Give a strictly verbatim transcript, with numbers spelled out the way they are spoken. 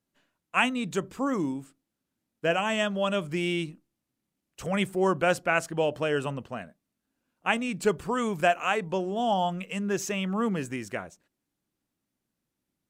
I need to prove that I am one of the twenty-four best basketball players on the planet. I need to prove that I belong in the same room as these guys.